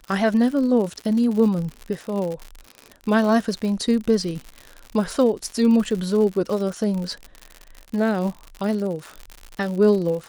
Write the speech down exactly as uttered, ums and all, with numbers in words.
I have never loved any woman before. My life has been too busy, my thoughts too much absorbed with other things. Now I love, and will love,